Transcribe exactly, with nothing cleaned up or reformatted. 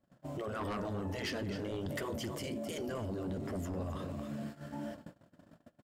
Nous leur avons déjà donné une quantité énorme de pouvoir.